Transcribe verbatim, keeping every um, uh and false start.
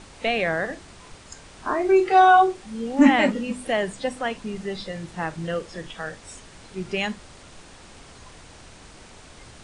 Fair. Hi, Rico. Yeah, he says, just like musicians have notes or charts, we dance